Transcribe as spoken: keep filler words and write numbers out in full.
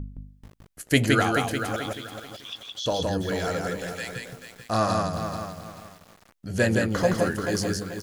figure, figure out, out, figure out, figure out, solve your way out of anything. Um, then, then comfort isn't